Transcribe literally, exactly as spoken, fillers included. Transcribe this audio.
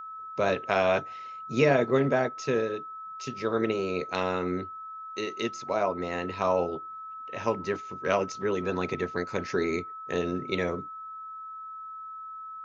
But uh, yeah, going back to to Germany, um, it, it's wild, man. How how different? How it's really been like a different country, and you know,